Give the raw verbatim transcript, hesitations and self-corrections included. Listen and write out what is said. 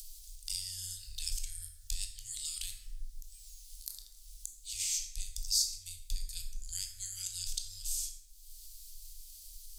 you should be able to see me pick up right where I left off.